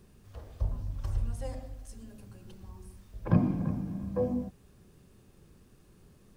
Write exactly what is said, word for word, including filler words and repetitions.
すいません、次の曲いきます。